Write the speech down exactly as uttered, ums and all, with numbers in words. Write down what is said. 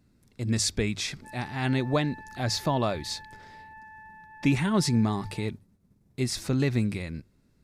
in this speech, and it went as follows. The housing market is for living in.